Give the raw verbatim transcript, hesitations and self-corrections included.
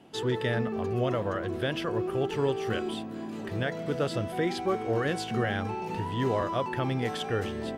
this weekend on one of our adventure or cultural trips. Connect with us on Facebook or Instagram to view our upcoming excursions.